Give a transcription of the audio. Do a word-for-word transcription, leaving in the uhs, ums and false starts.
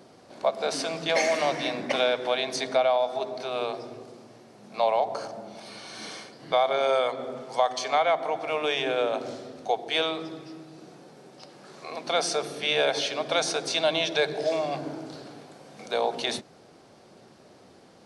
Poate sunt eu unul dintre părinții care au avut uh, noroc, dar uh, vaccinarea propriului uh, copil nu trebuie să fie și nu trebuie să țină nici de cum de o chestiune